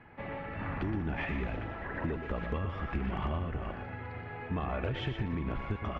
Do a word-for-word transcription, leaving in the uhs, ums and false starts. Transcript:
دون حيل، للطباخة مهارة، مع رشة من الثقة.